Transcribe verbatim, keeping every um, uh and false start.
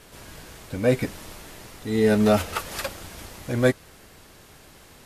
to make it, and uh, they make